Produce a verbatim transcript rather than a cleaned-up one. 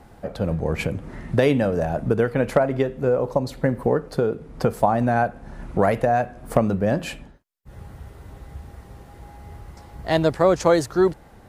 to an abortion. They know that, but they're going to try to get the Oklahoma Supreme Court to, to find that, write that from the bench. And the pro-choice group